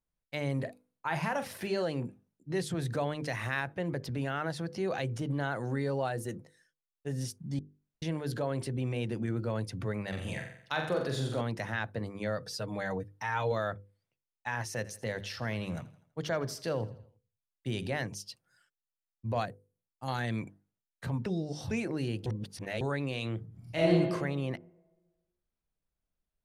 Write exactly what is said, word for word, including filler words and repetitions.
And I had a feeling this was going to happen, but to be honest with you, I did not realize that the decision was going to be made that we were going to bring them here. I thought this was going to happen in Europe somewhere with our assets there training them, which I would still be against. But I'm completely against bringing any Ukrainian